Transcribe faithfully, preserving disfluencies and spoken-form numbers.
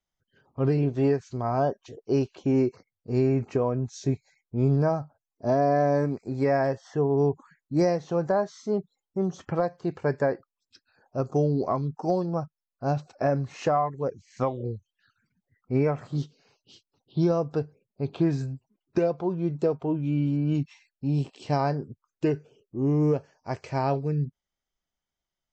previous match, aka John Cena. Um, yeah, so, yeah, so that seems pretty predictable. I'm going with um, Charlotte Flair here, here because W W E can't do a calendar